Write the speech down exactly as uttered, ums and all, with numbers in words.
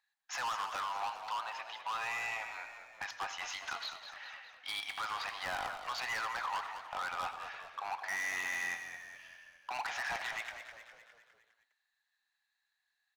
se va a notar un montón ese tipo de, de espaciecitos y, y pues no sería, no sería lo mejor, la verdad, como que, como que se sacrifica.